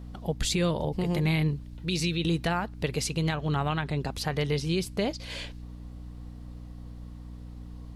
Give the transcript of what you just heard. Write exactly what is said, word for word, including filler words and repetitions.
opció o que uh-huh. tenen visibilitat, perquè sí que hi ha alguna dona que encapçala les llistes,